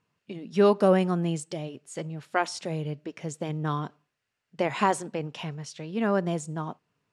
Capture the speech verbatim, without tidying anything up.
you know, you're going on these dates and you're frustrated because they're not, there hasn't been chemistry, you know, and there's not